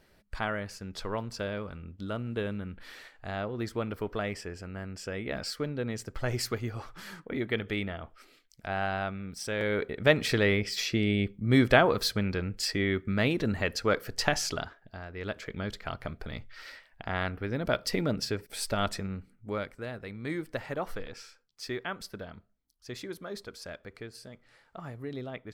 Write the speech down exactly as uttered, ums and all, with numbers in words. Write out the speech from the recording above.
Paris and Toronto and London and uh, all these wonderful places, and then say, yeah, Swindon is the place where you're where you're going to be now. Um, so eventually she moved out of Swindon to Maidenhead to work for Tesla, uh, the electric motor car company. And within about two months of starting work there, they moved the head office to Amsterdam. So she was most upset because saying, oh, I really like this